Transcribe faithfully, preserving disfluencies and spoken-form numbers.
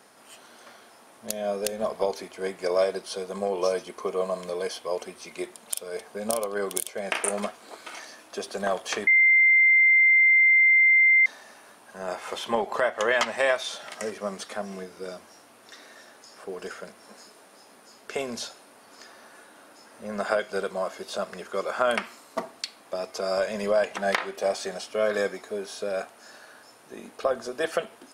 Now they're not voltage regulated, so the more load you put on them the less voltage you get, so they're not a real good transformer, just an old cheap. Uh, for small crap around the house, these ones come with uh, four different pins in the hope that it might fit something you've got at home. But uh, anyway, no good to us in Australia because uh, the plugs are different.